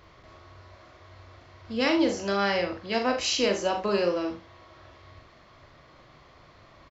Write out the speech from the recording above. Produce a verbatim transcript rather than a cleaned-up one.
я не знаю я вообще забыла